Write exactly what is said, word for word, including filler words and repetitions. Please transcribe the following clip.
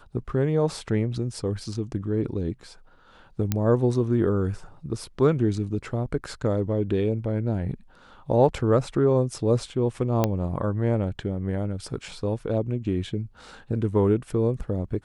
the perennial streams and sources of the Great Lakes, the marvels of the earth, the splendors of the tropic sky by day and by night, all terrestrial and celestial phenomena are manna to a man of such self-abnegation and devoted philanthropic